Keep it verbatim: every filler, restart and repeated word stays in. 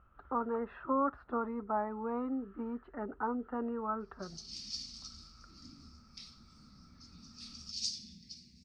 On a short story by Wayne Beach and Anthony Walton.